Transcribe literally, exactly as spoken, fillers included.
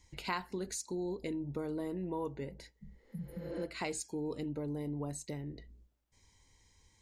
Catholic school in Berlin Moabit, Catholic high school in Berlin West End.